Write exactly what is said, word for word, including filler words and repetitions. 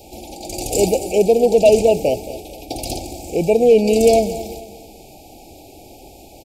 इधर नूं कटाई घट है, इधर नूं इन्नी है।